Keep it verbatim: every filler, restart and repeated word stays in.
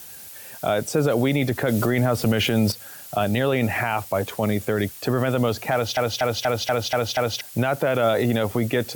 Uh, it says that we need to cut greenhouse emissions uh, nearly in half by twenty thirty to prevent the most catastrophic. Not that uh, you know if we get